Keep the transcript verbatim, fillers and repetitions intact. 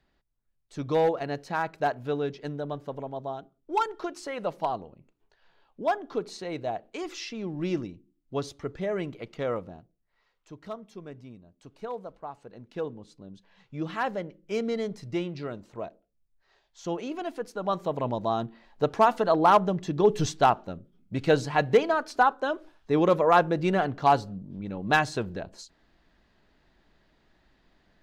to go and attack that village in the month of Ramadan? One could say the following. One could say that if she really was preparing a caravan to come to Medina, to kill the Prophet and kill Muslims, you have an imminent danger and threat. So even if it's the month of Ramadan, the Prophet allowed them to go to stop them. Because had they not stopped them, they would have arrived Medina and caused, you know, massive deaths.